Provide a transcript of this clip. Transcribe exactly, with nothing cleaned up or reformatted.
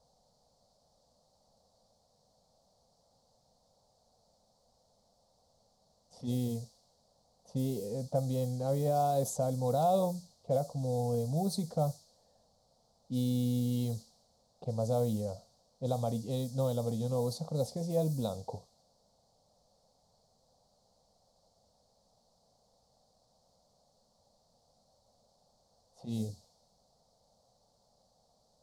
Sí, sí, eh, también había, estaba el morado, que era como de música, y ¿qué más había? El amarillo, eh, no, el amarillo no, ¿vos te acordás que hacía el blanco? Sí,